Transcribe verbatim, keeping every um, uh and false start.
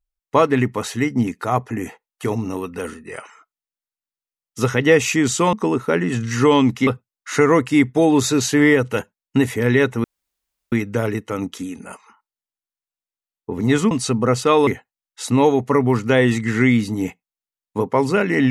падали последние капли темного дождя. Заходящее солнце колыхались джонки, широкие полосы света на фиолетовые дали Танкина. Внизу солнце бросало, снова пробуждаясь к жизни, выползали